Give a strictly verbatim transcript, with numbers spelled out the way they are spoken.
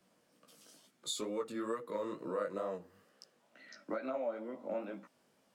So what do you work on right now? Right now I work on imp